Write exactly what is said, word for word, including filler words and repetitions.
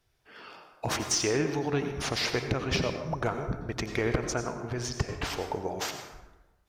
Offiziell wurde ihm verschwenderischer Umgang mit den Geldern seiner Universität vorgeworfen.